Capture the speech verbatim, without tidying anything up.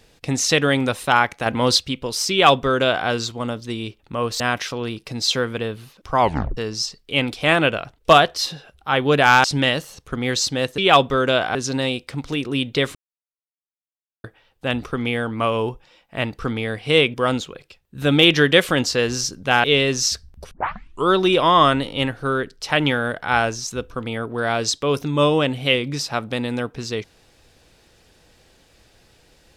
considering the fact that most people see Alberta as one of the most naturally conservative provinces in Canada. But I would ask Smith, Premier Smith, see Alberta as in a completely different than Premier Moe and Premier Higg, Brunswick. The major difference is that is early on in her tenure as the Premier, whereas both Moe and Higgs have been in their position